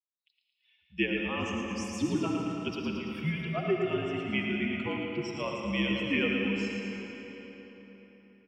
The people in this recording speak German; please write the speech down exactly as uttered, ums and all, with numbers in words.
Der Rasen ist so lang, dass man gefühlt alle dreißig Meter den Kopf des Rasenmähers nähern muss.